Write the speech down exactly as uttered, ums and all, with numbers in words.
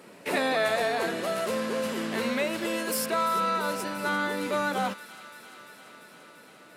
And maybe the stars align, but I